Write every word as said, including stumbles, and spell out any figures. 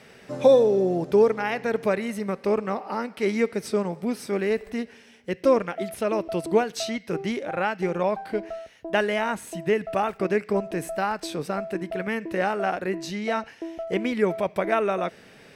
Oh, torna Ether Parisi, ma torno anche io che sono Bussoletti e torna il salotto sgualcito di Radio Rock dalle assi del palco del Contestaccio, Sante Di Clemente alla regia, Emilio Pappagallo alla